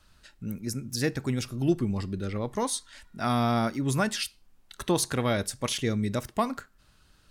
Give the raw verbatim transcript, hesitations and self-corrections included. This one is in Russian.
взять такой немножко глупый, может быть, даже вопрос, и узнать, кто скрывается под шлемами Daft Punk,